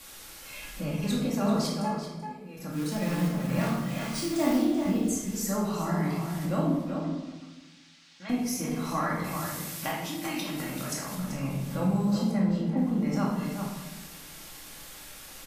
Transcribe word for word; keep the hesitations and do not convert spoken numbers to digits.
네, 계속해서 시각에서 묘사를 하는 건데요. 심장이 It's so hard. 너무 너무 makes it hard. 나 힘들게 한다는 거죠. 네, 너무 심장이 콩콩대서